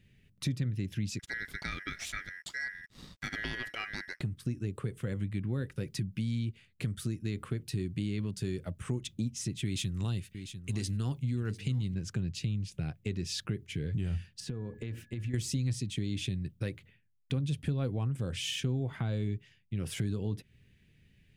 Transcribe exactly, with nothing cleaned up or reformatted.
Second Timothy three sixteen. Completely equipped for every good work, like to be completely equipped to be able to approach each situation in life. It is not your opinion that's going to change that. It is scripture. Yeah. So if if you're seeing a situation, like, don't just pull out one verse. Show how, you know, through the Old